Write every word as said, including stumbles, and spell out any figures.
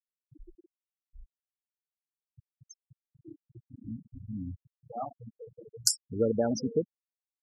Is that a balancing trick?